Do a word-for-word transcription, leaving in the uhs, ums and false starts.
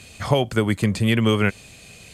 hope that we continue to move in